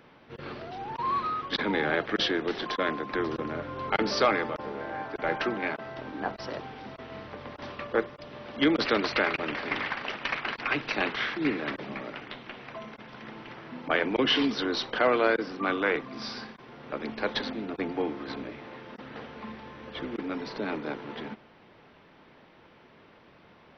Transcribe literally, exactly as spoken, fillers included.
Sammy, I appreciate what you're trying to do, and uh, I'm sorry about that. I truly am. Enough said. But you must understand one thing. I can't feel anymore. My emotions are as paralyzed as my legs. Nothing touches me, nothing moves me. You wouldn't understand that, would you?